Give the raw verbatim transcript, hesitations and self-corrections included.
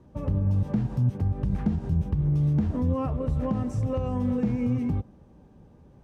What was once lonely